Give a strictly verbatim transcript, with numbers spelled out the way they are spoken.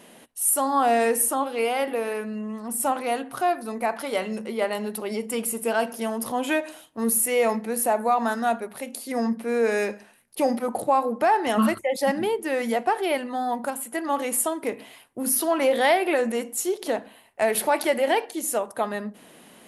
sans, euh, sans réelle, euh, sans réelle preuve. Donc après, il y a, le- il y a la notoriété, et cetera, qui entre en jeu. On sait, on peut savoir maintenant à peu près qui on peut, euh, qui on peut croire ou pas, mais en fait, il n'y a jamais de, il n'y a pas réellement encore, c'est tellement récent que où sont les règles d'éthique? Euh, je crois qu'il y a des règles qui sortent quand même.